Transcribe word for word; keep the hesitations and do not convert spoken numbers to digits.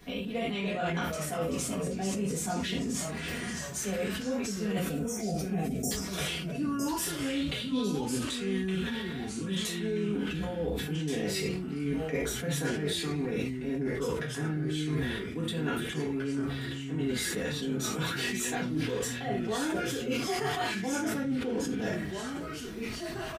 You don't know well enough to say these things and make these assumptions. So if you want to do anything, call. You were also very keen to retain your femininity. You express that very strongly in the book. Um, would turn up for talking in a miniskirt and sparkly sandals. Why was it? Why was that important then?